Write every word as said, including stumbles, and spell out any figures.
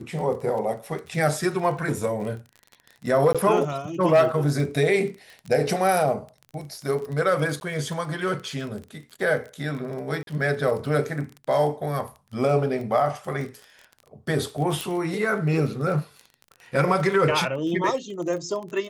tinha um hotel lá que foi, tinha sido uma prisão, né? E a outra foi o Aham, hotel lá que eu entendi. visitei. Daí tinha uma. Putz, deu a primeira vez que conheci uma guilhotina. O que, que é aquilo? Um oito metros de altura, aquele pau com a lâmina embaixo. Falei, o pescoço ia mesmo, né? Era uma guilhotina. Cara, eu imagino, deve ser um trem